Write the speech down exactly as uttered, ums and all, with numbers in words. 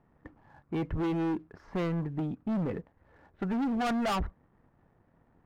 it will send the email. So this is one of